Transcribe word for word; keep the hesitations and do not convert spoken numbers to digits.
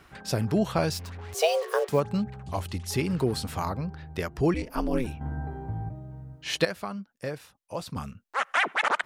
Sein Buch heißt Zehn Antworten auf die zehn großen Fragen der Polyamorie. Stefan F. Osman.